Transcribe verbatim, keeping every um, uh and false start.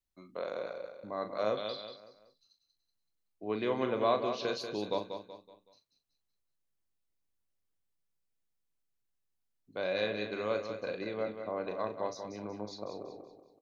ب مع الأبس، واليوم اللي بعده شيست وضهر. بقالي دلوقتي تقريبا حوالي أربع سنين ونص أو